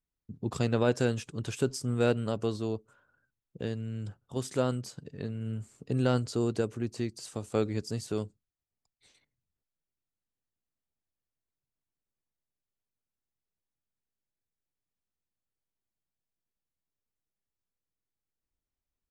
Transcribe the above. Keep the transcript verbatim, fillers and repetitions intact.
Ukraine weiterhin st- unterstützen werden, aber so in Russland, in Inland so der Politik, das verfolge ich jetzt nicht so.